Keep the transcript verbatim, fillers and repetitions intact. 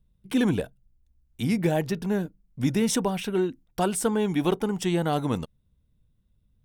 ഒരിക്കലുമില്ല! ഈ ഗാഡ്ജെറ്റിന് വിദേശ ഭാഷകൾ തത്സമയം വിവർത്തനം ചെയ്യാനാകുമെന്നോ?